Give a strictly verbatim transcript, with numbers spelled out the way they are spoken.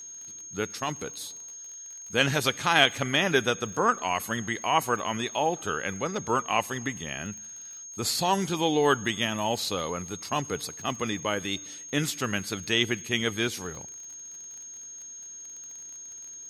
the trumpets. Then Hezekiah commanded that the burnt offering be offered on the altar, and when the burnt offering began, the song to the Lord began also, and the trumpets accompanied by the instruments of David, king of Israel.